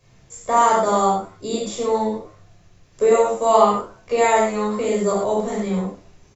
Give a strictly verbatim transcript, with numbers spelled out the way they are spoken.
start eating before getting his opening.